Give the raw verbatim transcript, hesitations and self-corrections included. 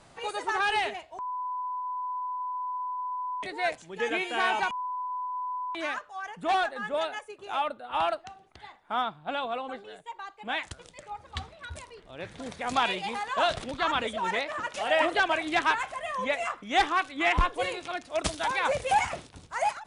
को तो सुधारे। मुझे लगता है जो जो और और हाँ हेलो हेलो मैं अरे तू क्या मारेगी तू क्या मारेगी मुझे अरे तू क्या मारेगी ये हाथ ये ये हाथ ये हाथ छोड़ दूंगा क्या